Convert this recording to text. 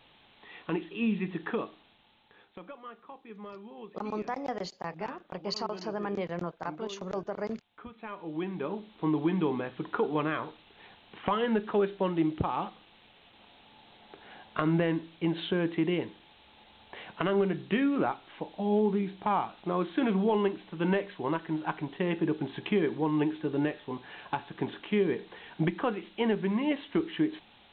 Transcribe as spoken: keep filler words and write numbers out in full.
and it's easy to cut. So I've got my copy of my rules here. La muntanya destaca perquè s'alça de manera notable sobre el terreny. Cut out a window from the window method, cut one out, find the corresponding part, and then insert it in. And I'm going to do that for all these parts. Now, as soon as one links to the next one, I can I can tape it up and secure it. One links to the next one, I can secure it. And because it's in a veneer structure, it's